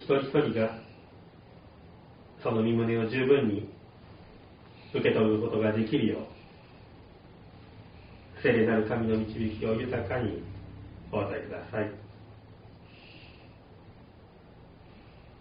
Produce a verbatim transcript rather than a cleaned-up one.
一人一人がその身旨を十分に受け取ることができるよう、聖霊なる神の導きを豊かにお与えください。